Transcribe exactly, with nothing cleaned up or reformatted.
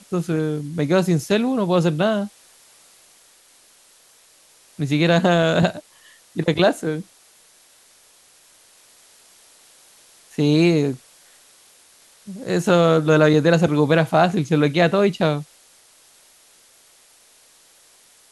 Entonces me quedo sin celu, no puedo hacer nada. Ni siquiera ir a clase. Sí, eso, lo de la billetera se recupera fácil, se bloquea todo y chao.